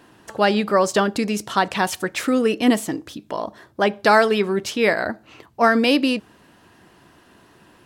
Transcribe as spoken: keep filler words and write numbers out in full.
why you girls don't do these podcasts for truly innocent people, like Darlie Routier. Or maybe